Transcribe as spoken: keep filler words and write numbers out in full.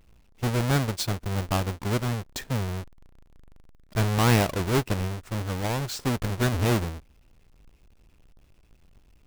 he remembered something about a glittering tomb and Maya awakening from her long sleep in Grim Haven.